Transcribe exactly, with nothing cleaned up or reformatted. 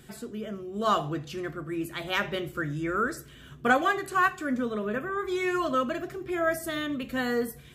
Absolutely in love with Juniper Breeze. I have been for years, but I wanted to talk to her and do a little bit of a review, a little bit of a comparison, because